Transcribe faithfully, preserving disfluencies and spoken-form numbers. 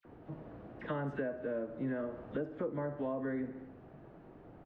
concept of, you know, let's put Mark Wahlberg